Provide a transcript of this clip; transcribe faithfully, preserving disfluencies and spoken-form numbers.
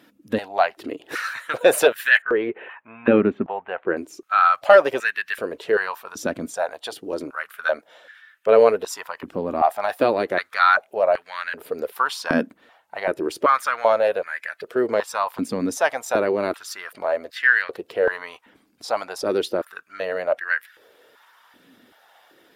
they liked me. That's a very noticeable difference. Uh, partly because I did different material for the second set, and it just wasn't right for them. But I wanted to see if I could pull it off. And I felt like I got what I wanted from the first set. I got the response I wanted, and I got to prove myself. And so in the second set, I went out to see if my material could carry me some of this other stuff that may or may not be right for me.